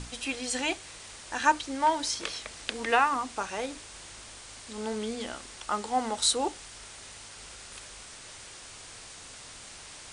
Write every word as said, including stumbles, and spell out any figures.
J'utiliserai rapidement aussi. Ou là, hein, pareil, ils en ont mis un grand morceau.